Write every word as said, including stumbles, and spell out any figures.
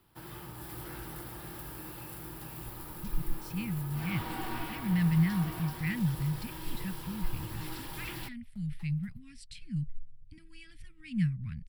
Dear, yes. I remember now that your grandmother did eat her forefinger. Her right-hand forefinger it was, too, in the Wheel of the Ringer once.